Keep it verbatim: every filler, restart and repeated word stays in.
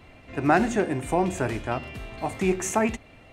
The manager informed Sarita of the exciting